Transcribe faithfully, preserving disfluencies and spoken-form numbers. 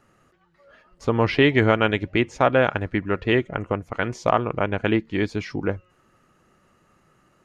Zur Moschee gehören eine Gebetshalle, eine Bibliothek, ein Konferenzsaal und eine religiöse Schule.